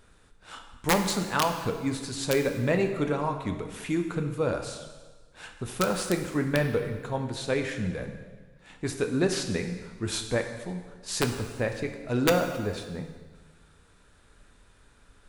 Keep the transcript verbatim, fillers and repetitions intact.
Bronson Alcott used to say that many could argue but few converse. The first thing to remember in conversation, then, is that listening, respectful, sympathetic, alert listening,